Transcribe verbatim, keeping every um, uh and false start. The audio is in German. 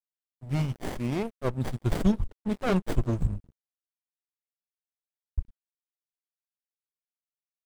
Wie viel haben Sie versucht, mich anzurufen?